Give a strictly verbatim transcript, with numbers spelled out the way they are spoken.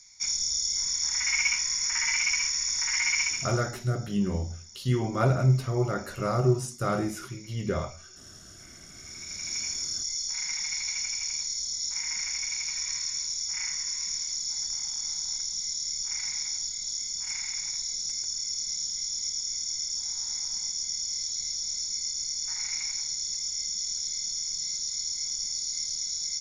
Al la knabino, kiu malantaŭ la krado staris rigida.